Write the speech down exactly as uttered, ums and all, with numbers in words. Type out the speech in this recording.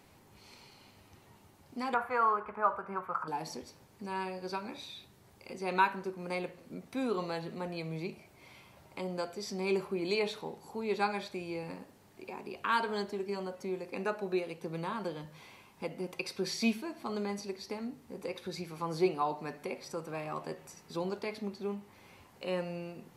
Nou, dan veel, ik heb heel, altijd heel veel geluisterd naar zangers. Zij maken natuurlijk op een hele pure manier muziek. En dat is een hele goede leerschool. Goede zangers die, uh, ja, die ademen natuurlijk heel natuurlijk. En dat probeer ik te benaderen. Het, het expressieve van de menselijke stem. Het expressieve van zingen ook met tekst. Dat wij altijd zonder tekst moeten doen. En